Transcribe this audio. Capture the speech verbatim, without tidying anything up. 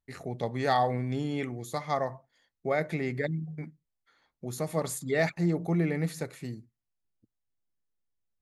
تاريخ وطبيعة ونيل وصحراء وأكل يجنن وسفر سياحي وكل اللي نفسك فيه.